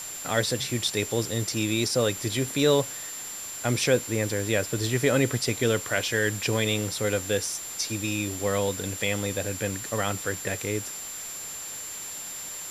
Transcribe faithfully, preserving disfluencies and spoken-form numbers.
are such huge staples in T V. So like, did you feel, I'm sure the answer is yes, but did you feel any particular pressure joining sort of this T V world and family that had been around for decades?